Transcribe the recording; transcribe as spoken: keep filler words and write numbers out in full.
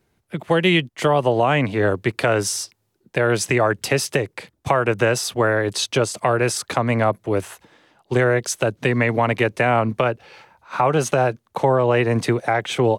Like, where do you draw the line here? Because there's the artistic part of this where it's just artists coming up with lyrics that they may want to get down. But how does that correlate into actual